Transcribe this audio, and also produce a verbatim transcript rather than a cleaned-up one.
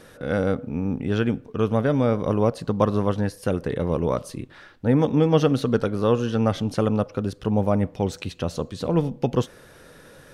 jeżeli rozmawiamy o ewaluacji, to bardzo ważny jest cel tej ewaluacji. No i my możemy sobie tak założyć, że naszym celem na przykład jest promowanie polskich czasopism, albo po prostu